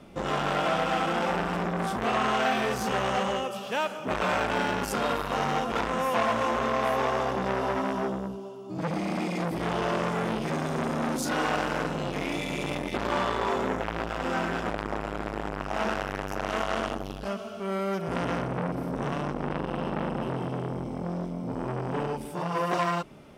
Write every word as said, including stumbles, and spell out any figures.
Rise up, shepherds of the Lord. Leave your ewes and lead your land. Rise up, shepherd and follow. Oh, follow.